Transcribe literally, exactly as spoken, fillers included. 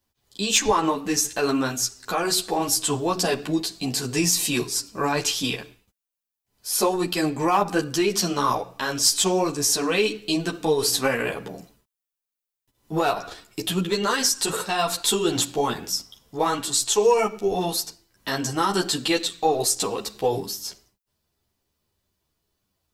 Each one of these elements corresponds to what I put into these fields right here. So we can grab the data now and store this array in the post variable. Well, it would be nice to have two endpoints, one to store a post and another to get all stored posts.